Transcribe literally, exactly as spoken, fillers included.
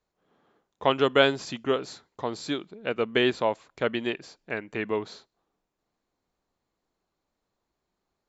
Contraband cigarettes concealed at the base of cabinets and tables.